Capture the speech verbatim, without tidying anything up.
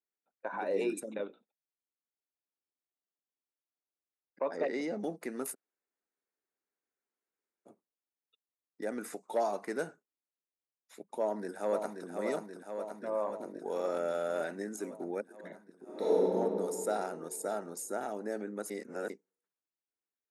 يعني كحقيقي مثلا ك... فكر. حقيقية ممكن مثلا يعمل فقاعة كده، فقاعة من الهواء تحت المية، من الهواء تحت اه وننزل جواها ونقعد نوسعها نوسعها نوسعها ونعمل مثلا